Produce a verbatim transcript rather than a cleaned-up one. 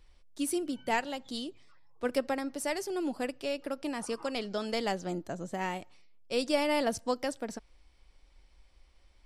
quise invitarla aquí porque para empezar es una mujer que creo que nació con el don de las ventas. O sea, ella era de las pocas personas